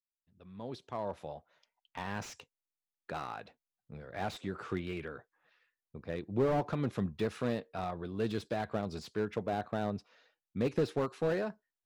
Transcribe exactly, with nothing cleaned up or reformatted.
the most powerful, ask God or ask your creator. Okay. We're all coming from different uh, religious backgrounds and spiritual backgrounds. Make this work for you.